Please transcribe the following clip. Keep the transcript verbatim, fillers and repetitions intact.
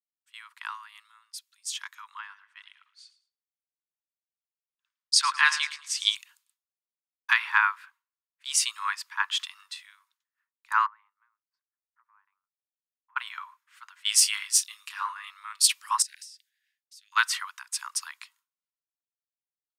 view of Galilean moons, please check out my other videos. So as you can see, I have V C noise patched into Galilean moons, providing audio for the V C As in Galilean moons to process. So let's hear what that sounds like.